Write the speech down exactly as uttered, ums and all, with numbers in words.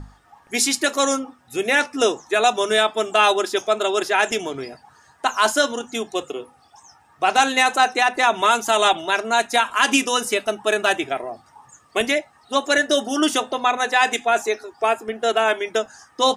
विशिष्ट करून जुन्यातलं ज्याला म्हणूया आपण दहा वर्ष पंधरा वर्ष आधी म्हणूया, तर असं मृत्यूपत्र बदलण्याचा त्या त्या माणसाला मरणाच्या आधी दोन सेकंदपर्यंत अधिकार राहतो. म्हणजे जोपर्यंत तो बोलू शकतो मरणाच्या आधी पाच एक पाच मिनटं दहा मिनटं तो